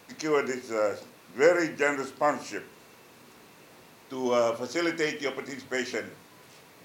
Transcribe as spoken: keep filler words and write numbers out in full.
secure this uh, very generous sponsorship to uh, facilitate your participation